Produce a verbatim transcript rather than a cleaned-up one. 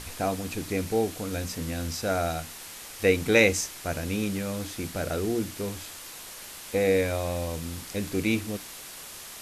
he estado mucho tiempo con la enseñanza de inglés para niños y para adultos, eh, um, el turismo.